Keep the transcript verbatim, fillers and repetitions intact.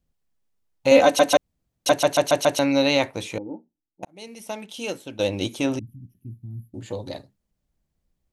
Eee, aç aç aç aç aç aç açanlara yaklaşıyor bu. Ya benim lisem iki yıl sürdü. Yani iki yıl oldu yani.